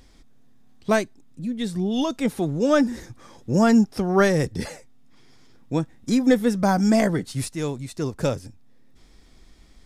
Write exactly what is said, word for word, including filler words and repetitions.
Like, you just looking for one, one thread. Well, even if it's by marriage, you still, you still a cousin.